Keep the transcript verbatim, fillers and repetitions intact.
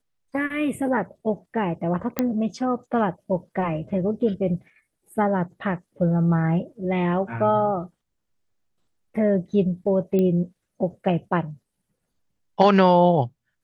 ใช่สลัดอกไก่แต่ว่าถ้าเธอไม่ชอบสลัดอกไก่เธอก็กินเป็นสลัดผักผลไม้แล้วก็อ่าเธอกินโปรตีนอกไก่ปั่นโอ้โน